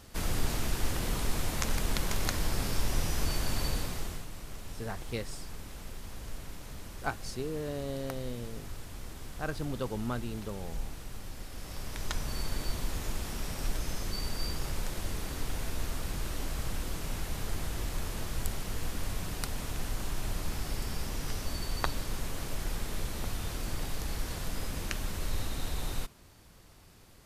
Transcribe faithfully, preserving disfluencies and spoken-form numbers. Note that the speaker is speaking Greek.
Στις αρχές. Εντάξει, ε, άρεσε μου το κομμάτι το...